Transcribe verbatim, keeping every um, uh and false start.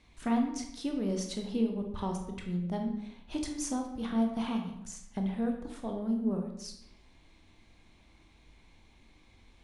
Friend, curious to hear what passed between them, hid himself behind the hangings and heard the following words.